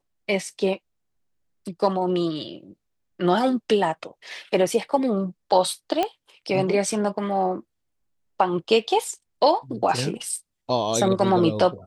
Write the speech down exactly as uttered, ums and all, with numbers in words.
Es que como mi no es un plato, pero sí es como un postre que Ujú. vendría siendo como panqueques o Ya. waffles. Ay, qué Son como rico mi los top